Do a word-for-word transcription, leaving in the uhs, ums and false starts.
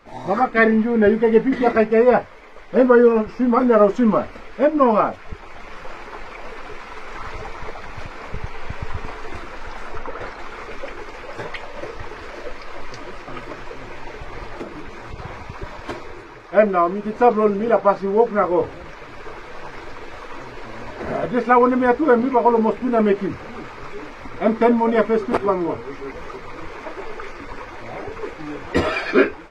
Mama karinjuna yuka ke piki ya kaya. Emba yo sima ina ra sima. Emno ga. Emna mi ti tablo mi la pasi wok na go. Des la woni mi atu mi ba ko lo mosuna mekin. Em ten moni a festu lango.